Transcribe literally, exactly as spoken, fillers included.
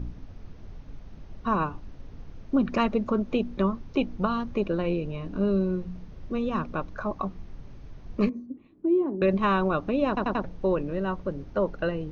ค่ะเหมือนกลายเป็นคนติดเนาะติดบ้านติดอะไรอย่างเงี้ยเออไม่อยากแบบเข้าออกไม่อยากเดินทางแบบไม่อยากแบบฝนเวลาฝนตกอะไร